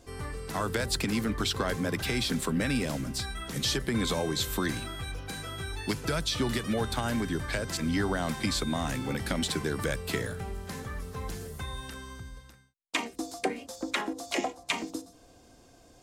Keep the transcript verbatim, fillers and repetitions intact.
Our vets can even prescribe medication for many ailments, and shipping is always free. With Dutch, you'll get more time with your pets and year-round peace of mind when it comes to their vet care.